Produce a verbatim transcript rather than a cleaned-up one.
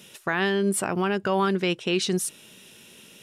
friends. I want to go on vacations.